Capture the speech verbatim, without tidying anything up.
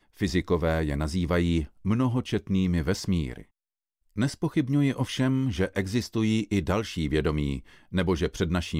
Fyzikové je nazývají mnohočetnými vesmíry. Nespochybňuji ovšem, že existují i další vědomí, nebo že před naším